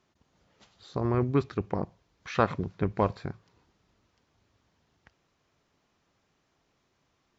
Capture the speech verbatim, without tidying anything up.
Самая быстрая по шахматная партия.